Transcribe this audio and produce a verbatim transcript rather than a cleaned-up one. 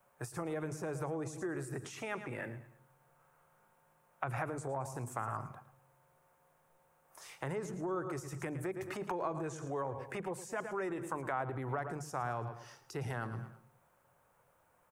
As Tony Evans says, the Holy Spirit is the champion of heaven's lost and found. And his work is to convict people of this world, people separated from God, to be reconciled to him.